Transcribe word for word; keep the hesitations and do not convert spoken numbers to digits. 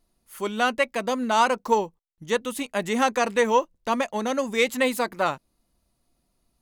ਫੁੱਲਾਂ 'ਤੇ ਕਦਮ ਨਾ ਰੱਖੋ! ਜੇ ਤੁਸੀਂ ਅਜਿਹਾ ਕਰਦੇ ਹੋ ਤਾਂ ਮੈਂ ਉਨ੍ਹਾਂ ਨੂੰ ਵੇਚ ਨਹੀਂ ਸਕਦਾ!